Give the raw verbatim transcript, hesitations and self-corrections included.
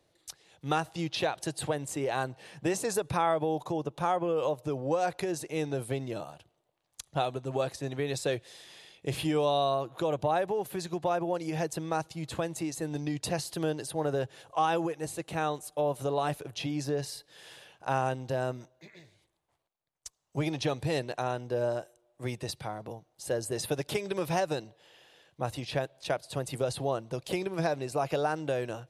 Matthew chapter twenty, and this is a parable called the parable of the workers in the vineyard. Parable of the workers in the vineyard. So if you are got a Bible, physical Bible, why don't you head to Matthew twenty? It's in the New Testament. It's one of the eyewitness accounts of the life of Jesus. And um, we're going to jump in and uh, read this parable. It says this: For the kingdom of heaven, Matthew chapter twenty, verse one, the kingdom of heaven is like a landowner